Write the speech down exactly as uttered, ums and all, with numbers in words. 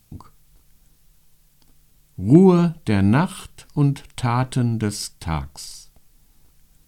Ruhe der Nacht und Taten des Tags.